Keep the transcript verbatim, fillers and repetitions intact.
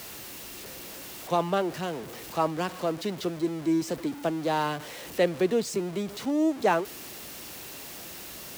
ความมั่งคั่งความรักความชื่นชมยินดีสติปัญญาเต็มไปด้วยสิ่งดีทุกอย่าง